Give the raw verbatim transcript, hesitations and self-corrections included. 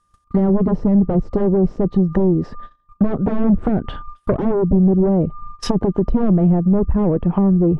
Now we descend by stairways such as these. Mount thou in front, for I will be midway, so that the tail may have no power to harm thee.